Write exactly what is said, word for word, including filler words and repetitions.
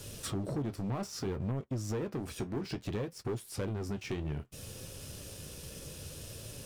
уходит в массы, но из-за этого все больше теряет свое социальное значение.